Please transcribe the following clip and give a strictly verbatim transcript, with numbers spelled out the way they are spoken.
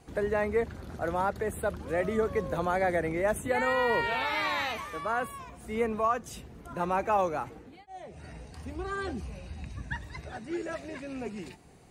चल जाएंगे और वहाँ पे सब रेडी होके धमाका करेंगे। यस या नो? तो बस सी एंड वॉच, धमाका होगा। सिमरन जी ले अपनी जिंदगी।